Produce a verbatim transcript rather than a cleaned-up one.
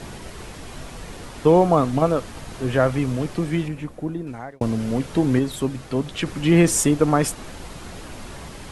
Tô, mano, mano, eu já vi muito vídeo de culinária, mano, muito mesmo sobre todo tipo de receita, mas